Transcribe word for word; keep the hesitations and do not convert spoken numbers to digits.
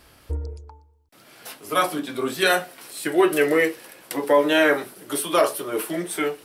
Здравствуйте, друзья! Сегодня мы выполняем государственную функцию.